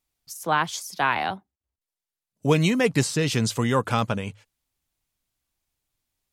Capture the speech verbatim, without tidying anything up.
slash style. When you make decisions for your company,